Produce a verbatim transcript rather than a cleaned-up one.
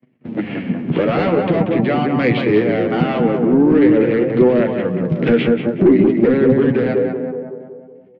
But I would talk to John Macy, and I would really go after him this week every day.